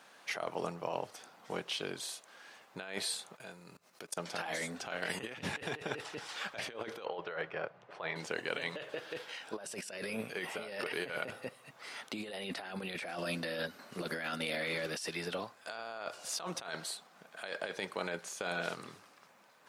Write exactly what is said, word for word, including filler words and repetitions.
travel involved, which is nice and but sometimes tiring. Tiring. Yeah. I feel like the older I get, planes are getting less exciting. Exactly. Yeah. yeah. Do you get any time when you're traveling to look around the area or the cities at all? Uh, sometimes. I, I think when it's um,